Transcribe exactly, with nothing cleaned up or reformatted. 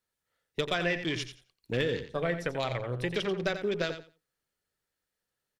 Jokainen ei pysty. Ei. Se on itse varma. Mutta sitten jos minun pitää pyytää